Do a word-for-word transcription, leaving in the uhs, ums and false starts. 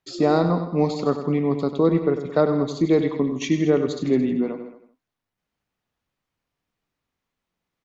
Cristiano mostra alcuni nuotatori praticare uno stile riconducibile allo stile libero.